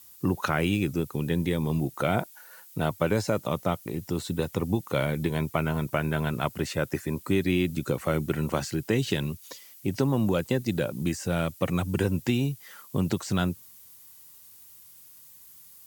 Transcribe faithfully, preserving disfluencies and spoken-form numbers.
lukai gitu, kemudian dia membuka. Nah, pada saat otak itu sudah terbuka dengan pandangan-pandangan appreciative inquiry, juga vibrant facilitation, itu membuatnya tidak bisa pernah berhenti untuk senantiasa